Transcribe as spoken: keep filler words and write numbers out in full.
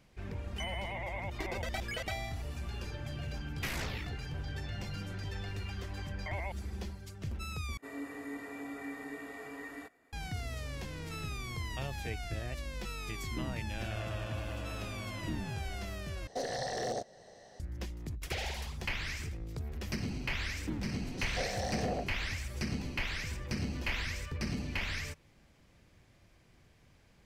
I'll take that. It's mine now.